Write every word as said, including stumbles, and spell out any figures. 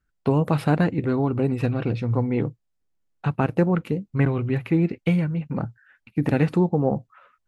todo pasara y luego volver a iniciar una relación conmigo. Aparte porque me volvió a escribir ella misma. Literal estuvo como